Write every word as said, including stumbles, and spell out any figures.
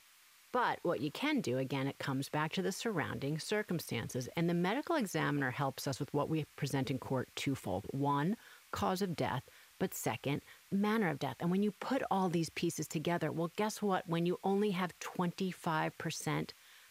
But what you can do, again, it comes back to the surrounding circumstances. And the medical examiner helps us with what we present in court twofold. One, cause of death, but second, manner of death. And when you put all these pieces together, well, guess what? When you only have twenty-five percent